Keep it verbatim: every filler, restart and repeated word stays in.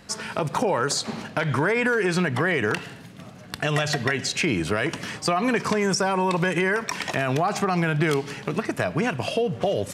Of course, a grater isn't a grater unless it grates cheese, right? So I'm gonna clean this out a little bit here and watch what I'm gonna do. But look at that, we have a whole bowl